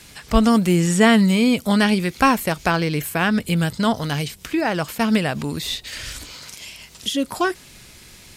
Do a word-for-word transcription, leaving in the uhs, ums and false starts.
Pendant des années, on n'arrivait pas à faire parler les femmes et maintenant, on n'arrive plus à leur fermer la bouche. Je crois